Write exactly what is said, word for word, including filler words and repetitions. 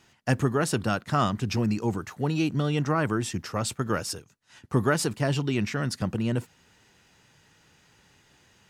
at Progressive dot com to join the over twenty-eight million drivers who trust Progressive. Progressive Casualty Insurance Company and